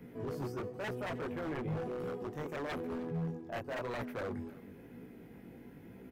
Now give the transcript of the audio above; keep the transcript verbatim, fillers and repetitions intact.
This is the best opportunity to take a look at that electrode.